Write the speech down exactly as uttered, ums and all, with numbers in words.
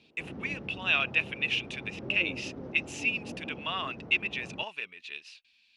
If we apply our definition to this case, it seems to demand images of images.